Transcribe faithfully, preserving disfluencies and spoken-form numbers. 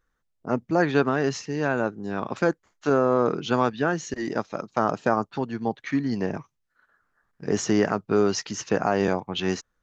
Un plat que j'aimerais essayer à l'avenir. En fait, euh, j'aimerais bien essayer, enfin, enfin, faire un tour du monde culinaire. Essayer un peu ce qui se fait ailleurs. J'ai